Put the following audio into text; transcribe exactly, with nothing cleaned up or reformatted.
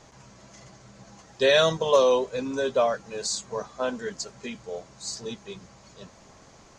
Down below in the darkness were hundreds of people sleeping in